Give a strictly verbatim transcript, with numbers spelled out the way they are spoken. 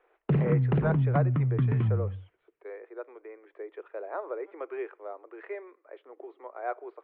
כשאני שירתתי ב-שש שלוש, זאת יחידת מודיעין מבצעית של חיל הים, אבל הייתי מדריך, והמדריכים, יש לנו קורס, היה קורס